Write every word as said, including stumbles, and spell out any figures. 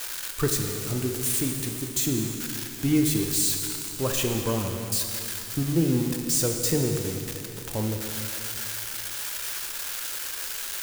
Pretty under the feet of the two beauteous, blushing brides, who leaned so timidly upon the